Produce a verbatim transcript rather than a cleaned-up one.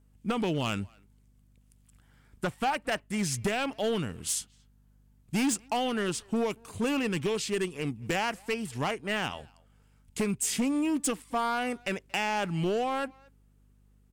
Number one, the fact that these damn owners, these owners who are clearly negotiating in bad faith right now, continue to find and add more